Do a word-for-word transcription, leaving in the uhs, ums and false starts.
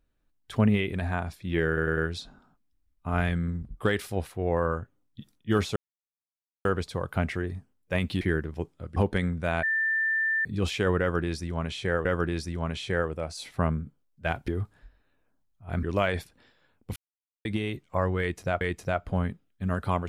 twenty-eight and a half years. I'm grateful for your service to our country. Thank you. Here to uh, hoping that you'll share whatever it is that you want to share, whatever it is that you want to share with us from that view. I'm your life. Before we navigate our way to that way to that point in our conversation,